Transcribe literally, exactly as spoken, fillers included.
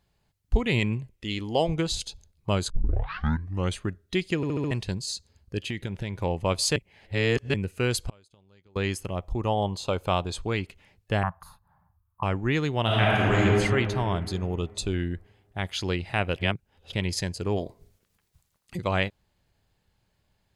Put in the longest, most, most ridiculous sentence that you can think of. I've said in the first post on Legalese that I put on so far this week that I really want to have to read it three times in order to actually have it make any sense at all. If I